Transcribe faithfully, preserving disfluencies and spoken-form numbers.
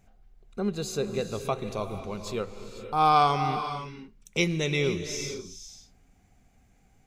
Let me just uh, get the fucking talking points here. Um, in the news.